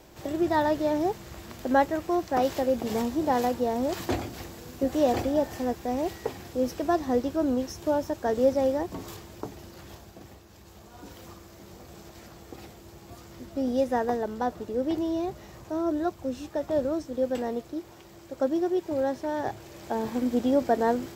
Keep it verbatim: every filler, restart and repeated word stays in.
टमाटर भी डाला गया है। टमाटर को फ्राई करे बिना ही डाला गया है क्योंकि ऐसे ही अच्छा लगता है। तो इसके बाद हल्दी को मिक्स थोड़ा सा कर दिया जाएगा। तो ये ज़्यादा लंबा वीडियो भी नहीं है, तो हम लोग कोशिश करते हैं रोज़ वीडियो बनाने की। तो कभी कभी थोड़ा सा आ, हम वीडियो बना